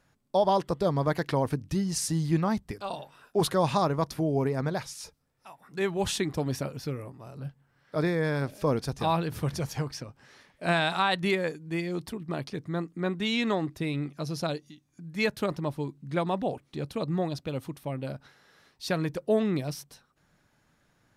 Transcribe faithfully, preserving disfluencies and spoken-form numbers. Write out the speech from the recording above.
av allt att döma verkar klar för D C United. Ja. Och ska ha harva två år i M L S. Ja, det är Washington vi surrar om, eller? Ja, det förutsätter jag. Ja, det förutsätter jag också. Uh, det, det är otroligt märkligt. Men, men det är ju någonting, alltså så här, det tror jag inte man får glömma bort. Jag tror att många spelare fortfarande känner lite ångest